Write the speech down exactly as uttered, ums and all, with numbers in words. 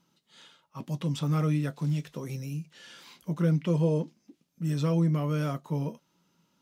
a potom sa narodiť ako niekto iný. Okrem toho je zaujímavé, ako